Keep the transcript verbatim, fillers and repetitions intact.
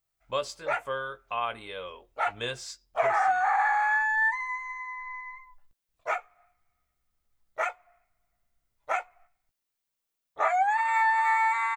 Bustin' Fur Audio, Miss Pussy.